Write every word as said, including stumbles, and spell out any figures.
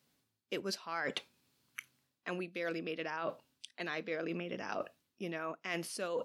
it was hard. And we barely made it out. And I barely made it out, you know? And so